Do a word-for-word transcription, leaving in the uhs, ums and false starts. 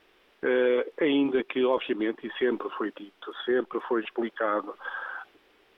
uh, ainda que, obviamente, e sempre foi dito, sempre foi explicado,